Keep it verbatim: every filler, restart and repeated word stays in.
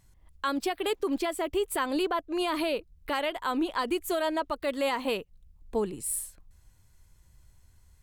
आमच्याकडे तुमच्यासाठी चांगली बातमी आहे, कारण आम्ही आधीच चोरांना पकडले आहे. पोलीस